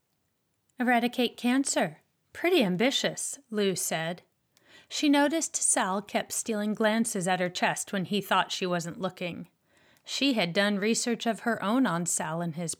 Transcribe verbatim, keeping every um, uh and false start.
Eradicate cancer. Pretty ambitious, Lou said. She noticed Sal kept stealing glances at her chest when he thought she wasn't looking. She had done research of her own on Sal and his